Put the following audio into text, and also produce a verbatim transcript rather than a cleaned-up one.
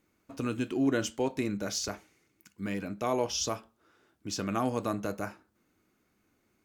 ottanut nyt uuden spotin tässä meidän talossa, missä mä nauhoitan tätä.